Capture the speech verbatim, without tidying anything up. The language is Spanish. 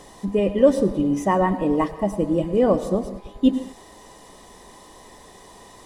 que los utilizaban en las cacerías de osos y